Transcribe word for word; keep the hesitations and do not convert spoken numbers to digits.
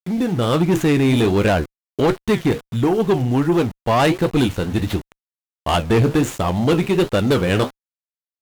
Indian നാവികസേനയിലെ ഒരാൾ ഒറ്റയ്ക്ക് ലോകം മുഴുവൻ പായ്ക്കപ്പലിൽ സഞ്ചരിച്ചു. അദ്ദേഹത്തെ സമ്മതിക്കുക തന്നെ വേണം.